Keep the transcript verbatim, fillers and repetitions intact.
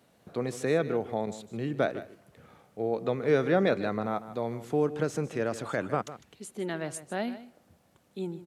Tony Säbro och Hans Nyberg. Och de övriga medlemmarna, de får presentera sig själva. Kristina Westberg. In.